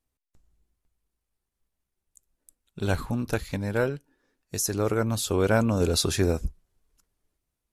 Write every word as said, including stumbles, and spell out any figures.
La Junta General es el órgano soberano de la sociedad.